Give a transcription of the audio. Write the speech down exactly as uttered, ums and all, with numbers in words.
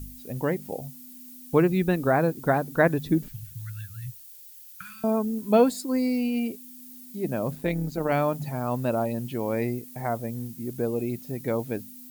and grateful. What have you been grati- grat- gratitude for lately? Um, mostly, you know, things around town that I enjoy, having the ability to go visit